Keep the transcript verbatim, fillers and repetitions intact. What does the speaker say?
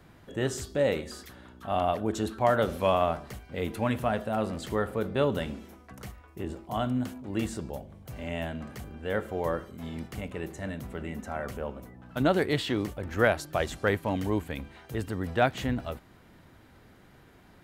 This space, uh, which is part of uh, a twenty-five thousand square foot building, is unleasable, and therefore you can't get a tenant for the entire building. Another issue addressed by spray foam roofing is the reduction of